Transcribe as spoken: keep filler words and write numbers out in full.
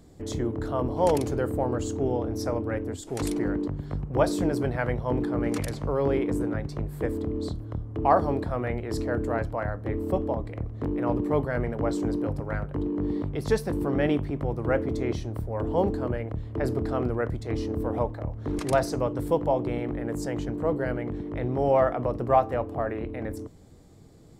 to come home to their former school and celebrate their school spirit. Western has been having homecoming as early as the nineteen fifties. Our homecoming is characterized by our big football game and all the programming that Western has built around it. It's just that for many people, the reputation for homecoming has become the reputation for HoCo. Less about the football game and its sanctioned programming, and more about the Broughtdale Party and its